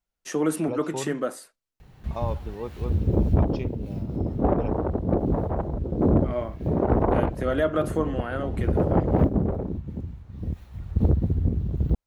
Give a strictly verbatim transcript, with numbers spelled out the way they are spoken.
شغل اسمه بلوك تشين بلاتفورم. بس. اه بتبقى ويب ويب بلوك تشين ديفلوبر. اه، يعني بتبقى ليها بلاتفورم معينة وكده، فاهم.